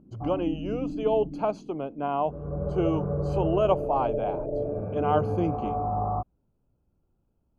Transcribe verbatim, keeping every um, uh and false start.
It's going to use the Old Testament now to solidify that in our thinking.